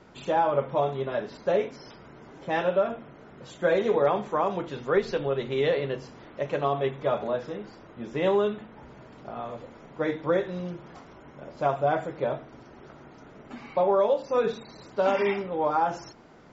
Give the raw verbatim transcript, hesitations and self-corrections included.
showered upon the United States, Canada, Australia, where I'm from, which is very similar to here in its economic uh, blessings, New Zealand, uh, Great Britain, uh, South Africa. But we're also starting to ask